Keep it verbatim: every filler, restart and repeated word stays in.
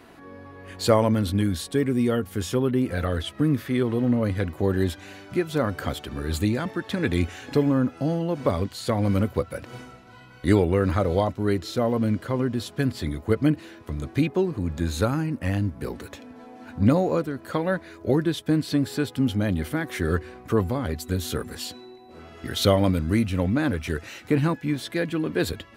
Solomon's new state-of-the-art facility at our Springfield, Illinois headquarters gives our customers the opportunity to learn all about Solomon equipment. You will learn how to operate Solomon color dispensing equipment from the people who design and build it. No other color or dispensing systems manufacturer provides this service. Your Solomon regional manager can help you schedule a visit